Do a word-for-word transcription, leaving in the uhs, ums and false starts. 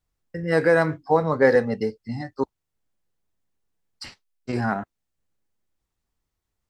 नहीं, अगर हम फोन वगैरह में देखते हैं तो जी हाँ।